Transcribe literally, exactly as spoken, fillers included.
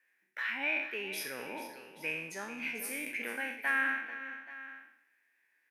팔 대일수록 냉정해질 필요가 있다.